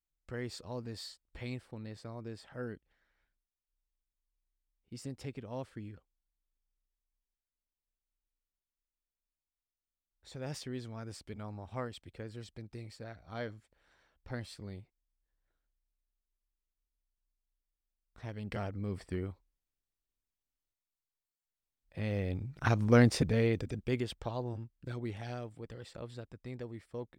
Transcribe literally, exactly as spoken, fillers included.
brace all this painfulness, all this hurt. He's going to take it all for you. So that's the reason why this has been on my heart, is because there's been things that I've personally having God move through. And I've learned today that the biggest problem that we have with ourselves is that the thing that we focus,